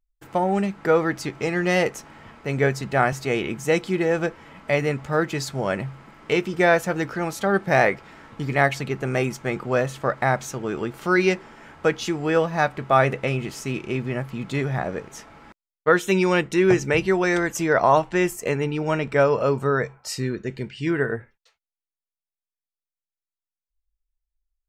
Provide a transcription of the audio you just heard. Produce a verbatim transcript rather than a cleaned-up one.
phone, go over to internet, then go to Dynasty eight Executive, and then purchase one. If you guys have the Criminal Starter Pack, you can actually get the Maze Bank West for absolutely free, but you will have to buy the agency even if you do have it. First thing you want to do is make your way over to your office, and then you want to go over to the computer.